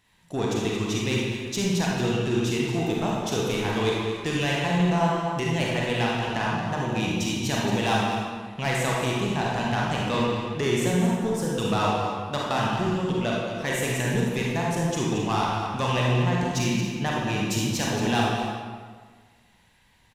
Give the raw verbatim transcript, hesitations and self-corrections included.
của Chủ tịch Hồ Chí Minh trên chặng đường từ chiến khu Việt Bắc trở về Hà Nội từ ngày hai mươi ba đến ngày hai mươi lăm tháng tám năm một nghìn chín trăm bốn mươi lăm. Ngay sau khi cách mạng tháng tám thành công để ra mắt quốc dân đồng bào, đọc bản tuyên ngôn độc lập khai sinh ra nước Việt Nam Dân Chủ Cộng Hòa vào ngày hai tháng chín năm một nghìn chín trăm bốn mươi lăm.